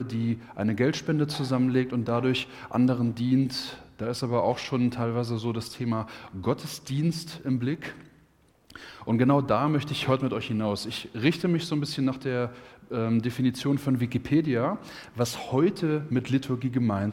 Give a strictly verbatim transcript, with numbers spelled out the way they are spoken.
die eine Geldspende zusammenlegt und dadurch anderen dient. Da ist aber auch schon teilweise so das Thema Gottesdienst im Blick. Und genau da möchte ich heute mit euch hinaus. Ich richte mich so ein bisschen nach der ähm, Definition von Wikipedia, was heute mit Liturgie gemeint